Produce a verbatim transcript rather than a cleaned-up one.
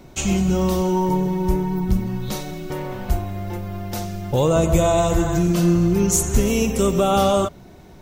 She knows all I gotta do is think about